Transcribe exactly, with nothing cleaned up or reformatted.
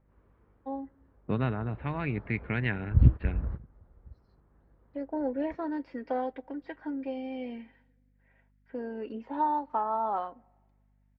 어, 너나 나나 상황이 어떻게 그러냐, 진짜. 그리고 우리 회사는 진짜 또 끔찍한 게, 그 이사가